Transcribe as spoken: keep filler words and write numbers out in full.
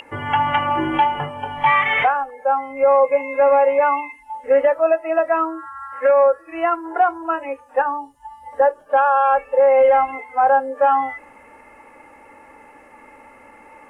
कांतं योगीन्द्रवर्यं द्विजकुलतिलकं श्रोत्रियं ब्रह्मनिष्ठं दत्तात्रेयं स्मरन्तं